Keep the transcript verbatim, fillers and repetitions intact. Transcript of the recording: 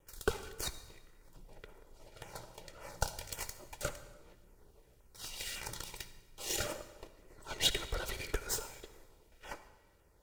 I'm just gonna put everything to the side.